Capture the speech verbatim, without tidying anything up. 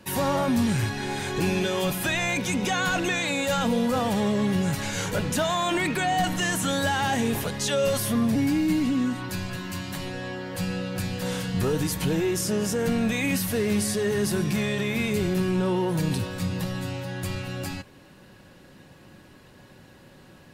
From, no, I think you got me all wrong. I don't regret this life I chose for me, but these places and these faces are getting old.